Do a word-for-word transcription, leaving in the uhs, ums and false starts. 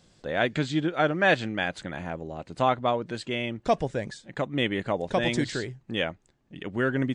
Because you, I'd imagine Matt's going to have a lot to talk about with this game. Couple things. A couple, maybe a couple, couple things. Couple two tree. Yeah. We're going to be